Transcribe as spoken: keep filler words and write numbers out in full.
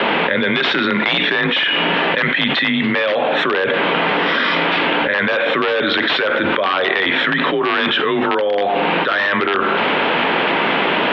And then this is an eighth inch M P T male thread. And that thread is accepted by a three quarter inch overall diameter